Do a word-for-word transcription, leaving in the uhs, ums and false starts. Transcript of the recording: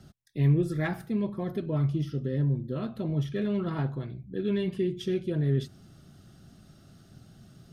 امروز رفتیم و کارت بانکیش رو بهمون داد تا مشکلمون رو حل کنیم بدون اینکه چک یا نوشته